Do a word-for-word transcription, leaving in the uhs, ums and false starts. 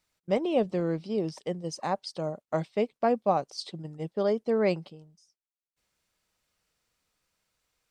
Many of the reviews in this app store are faked by bots to manipulate the rankings.